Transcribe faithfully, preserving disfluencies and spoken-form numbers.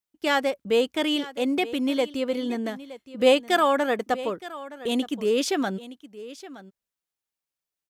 ക്കാതെ ബേക്കറിയിൽ എൻറെ പിന്നിലെത്തിയവരിൽ നിന്ന് ബേക്കർ ഓർഡർ എടുത്തപ്പോൾ എനിക്ക് ദേഷ്യം വന്നു.